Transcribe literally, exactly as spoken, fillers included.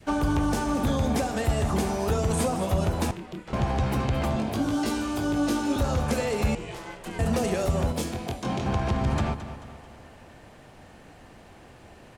Nunca me juró su amor. Lo creí, no yo.